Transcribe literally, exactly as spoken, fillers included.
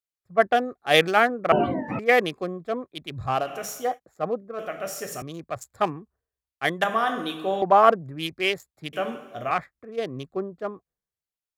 माउण्ट्बटन् Ireland राज्यनिकुञ्जम् इति भारतस्य समुद्रतटस्य समीपस्थम् अण्डमान् निकोबार् द्वीपे स्थितं राष्ट्रियनिकुञ्जम्।